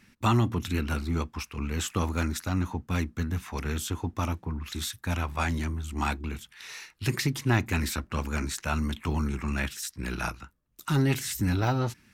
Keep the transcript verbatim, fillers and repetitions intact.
πάνω από τριάντα δύο αποστολές. Στο Αφγανιστάν έχω πάει πέντε φορές, έχω παρακολουθήσει καραβάνια με σμάγκλερς. Δεν ξεκινάει κανείς από το Αφγανιστάν με το όνειρο να έρθει στην Ελλάδα. Αν έρθει στην Ελλάδα